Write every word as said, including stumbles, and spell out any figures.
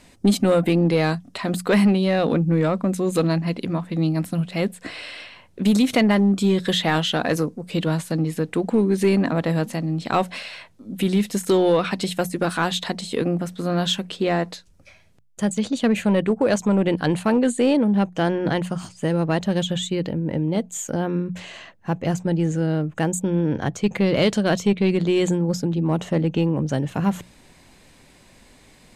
Nicht nur wegen der Times Square-Nähe und New York und so, sondern halt eben auch wegen den ganzen Hotels. Wie lief denn dann die Recherche? Also okay, du hast dann diese Doku gesehen, aber da hört es ja nicht auf. Wie lief das so? Hat dich was überrascht? Hat dich irgendwas besonders schockiert? Tatsächlich habe ich von der Doku erstmal nur den Anfang gesehen und habe dann einfach selber weiter recherchiert im, im Netz. Ähm, habe erstmal diese ganzen Artikel, ältere Artikel gelesen, wo es um die Mordfälle ging, um seine Verhaftung.